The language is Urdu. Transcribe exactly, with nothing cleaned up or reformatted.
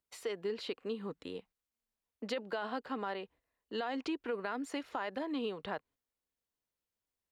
سے دل شکنی ہوتی ہے جب گاہک ہمارے لائلٹی پروگرام سے فائدہ نہیں اٹھاتے۔